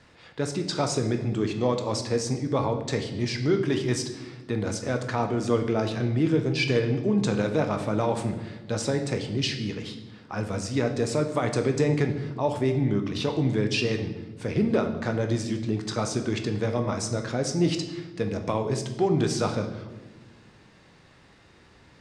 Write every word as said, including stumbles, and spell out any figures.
Dass die Trasse mitten durch Nordosthessen überhaupt technisch möglich ist, denn das Erdkabel soll gleich an mehreren Stellen unter der Werra verlaufen. Das sei technisch schwierig. Al-Wazir hat deshalb weiter Bedenken, auch wegen möglicher Umweltschäden. Verhindern kann er die Südlink-Trasse durch den Werra-Meißner-Kreis nicht, denn der Bau ist Bundessache